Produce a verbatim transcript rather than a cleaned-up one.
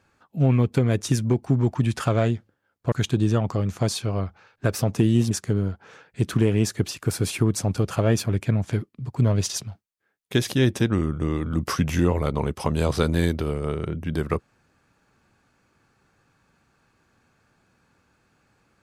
on automatise beaucoup, beaucoup du travail. Pour que je te disais encore une fois sur euh, l'absentéisme et tous les risques psychosociaux de santé au travail sur lesquels on fait beaucoup d'investissements. Qu'est-ce qui a été le, le, le plus dur là, dans les premières années de, du développement ?